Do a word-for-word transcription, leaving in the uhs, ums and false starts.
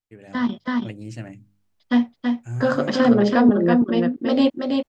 อยู่แล้วใช่ใช่อะไรอย่างนี้ใช่ไหมใช่ใอ่ก็คือใช่ามันก็มันก็มันไม่ไม่ได้ไม่ได้